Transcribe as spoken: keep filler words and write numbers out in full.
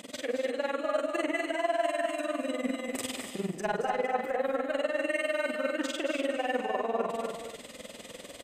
জ্বালায়া